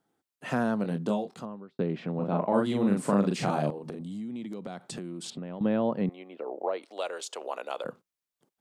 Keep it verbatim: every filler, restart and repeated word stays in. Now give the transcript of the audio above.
have an adult conversation without arguing in front of the child, then you need to go back to snail mail and you need to write letters to one another.